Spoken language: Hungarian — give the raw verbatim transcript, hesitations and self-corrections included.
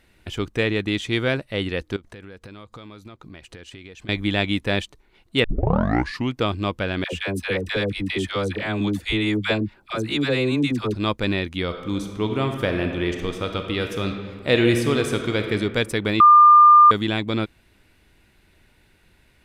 Sok terjedésével egyre több területen alkalmaznak mesterséges megvilágítást. Jelensült a napelemes rendszerek telepítése az elmúlt fél évben. Az év elején indított Napenergia Plus program fellendülést hozhat a piacon. Erről is szó lesz a következő percekben a világban.